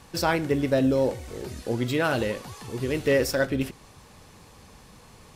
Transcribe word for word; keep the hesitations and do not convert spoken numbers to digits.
design del livello originale. Ovviamente sarà più difficile